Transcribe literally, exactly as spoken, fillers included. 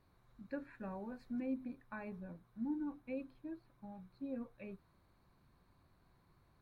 The flowers may be either monoecious or dioecious.